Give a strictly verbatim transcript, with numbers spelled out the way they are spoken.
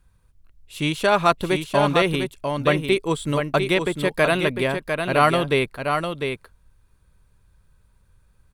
ਸ਼ੀਸ਼ਾ ਹੱਥ ਵਿੱਚ ਆਉਂਦੇ ਹੀ ਬੰਟੀ ਉਸਨੂੰ ਅੱਗੇ ਪਿੱਛੇ ਕਰਨ ਲੱਗਿਆ, ਰਾਣੋ ਦੇਖ!